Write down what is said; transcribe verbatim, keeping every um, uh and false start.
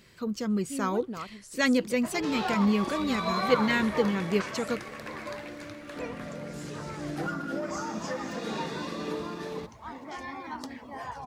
không trăm mười sáu, gia nhập danh sách ngày càng nhiều các nhà báo Việt Nam từng làm việc cho cơ